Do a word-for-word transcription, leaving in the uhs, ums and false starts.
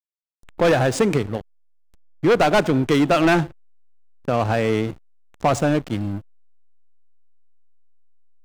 嗰日係星期六。如果大家仲記得咧，就係發生一件